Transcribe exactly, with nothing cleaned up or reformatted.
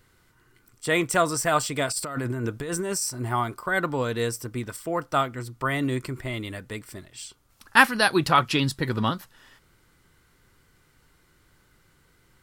Jane tells us how she got started in the business and how incredible it is to be the Fourth Doctor's brand new companion at Big Finish. After that, we talk Jane's Pick of the Month.